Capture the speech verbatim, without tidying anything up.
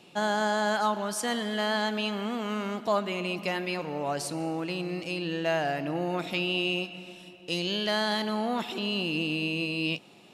أرسلنا من قبلك من رسول إلا نوحي إلا نوحي